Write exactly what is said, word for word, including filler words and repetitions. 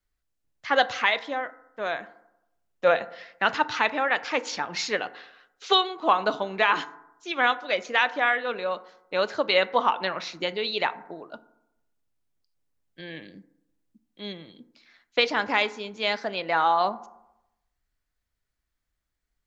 他的排片儿，对对，然后他排片有点太强势了，疯狂的轰炸，基本上不给其他片儿就留留特别不好那种时间，就一两部了。嗯嗯，非常开心今天和你聊。